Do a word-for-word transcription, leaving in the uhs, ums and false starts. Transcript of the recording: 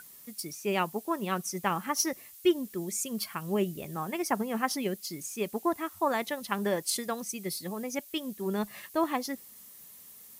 是止泻药，不过你要知道它是病毒性肠胃炎哦。那个小朋友他是有止泻，不过他后来正常的吃东西的时候，那些病毒呢都还是